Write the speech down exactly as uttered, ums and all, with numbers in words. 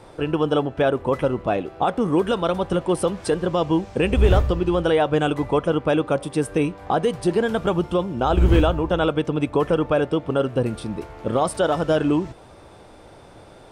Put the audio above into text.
రెండు వందల ముప్పై ఆరు కోట్ల రూపాయలు. అటు రోడ్ల మరమ్మతుల కోసం చంద్రబాబు రెండు వేల తొమ్మిది వందల యాభై నాలుగు కోట్ల రూపాయలు ఖర్చు చేస్తే అదే జగనన్న ప్రభుత్వం నాలుగు వేల నూట నలభై తొమ్మిది కోట్ల రూపాయలతో పునరుద్ధరించింది. రాష్ట్ర రహదారులు